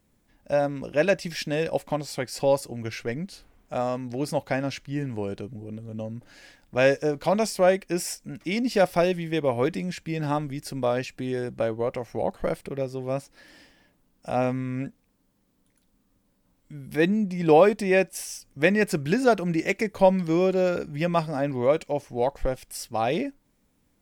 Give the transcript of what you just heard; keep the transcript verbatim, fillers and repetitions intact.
ähm, relativ schnell auf Counter-Strike Source umgeschwenkt, ähm, wo es noch keiner spielen wollte, im Grunde genommen. Weil äh, Counter-Strike ist ein ähnlicher Fall, wie wir bei heutigen Spielen haben, wie zum Beispiel bei World of Warcraft oder sowas. Ähm, wenn die Leute jetzt, wenn jetzt Blizzard um die Ecke kommen würde, wir machen ein World of Warcraft zwei,